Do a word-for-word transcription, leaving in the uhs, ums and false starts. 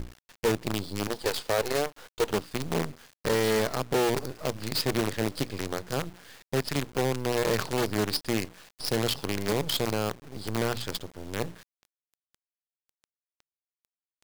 ε, την υγιεινή και ασφάλεια των τροφίμων ε, από, σε βιομηχανική κλίμακα. Έτσι λοιπόν ε, έχω διοριστεί σε ένα σχολείο, σε ένα γυμνάσιο ας το πούμε,